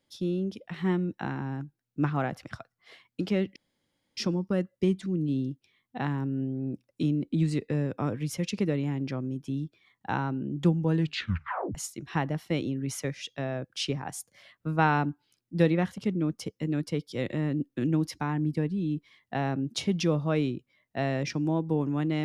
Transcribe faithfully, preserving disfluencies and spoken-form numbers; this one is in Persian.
هکینگ هم مهارت میخواد. اینکه شما باید بدونی این ریسرچی که داری انجام میدی دنبال چی هستیم، هدف این ریسرچ چی هست و داری وقتی که نوت نوت نوت برمیداری چه جاهایی شما به عنوان